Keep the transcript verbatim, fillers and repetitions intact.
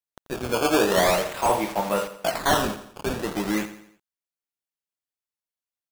in the video there, how he converts, like how he brings the belief